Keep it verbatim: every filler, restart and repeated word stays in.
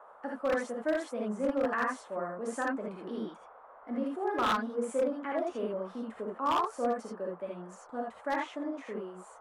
Of course, the first thing Zingu asked for was something to eat, and before long he was sitting at a table heaped with all sorts of good things, plucked fresh from the trees.